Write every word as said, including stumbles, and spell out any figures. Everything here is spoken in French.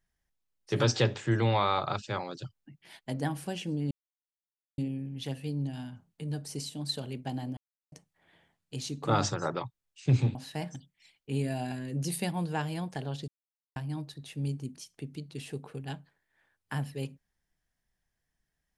C'est pas ce qu'il y a de plus long à, à faire, on va dire. La dernière fois, je me, j'avais une, euh, une obsession sur les bananes et j'ai Ah, ça, commencé j'adore. à en faire. Et euh, différentes variantes. Alors, j'ai des variantes où tu mets des petites pépites de chocolat avec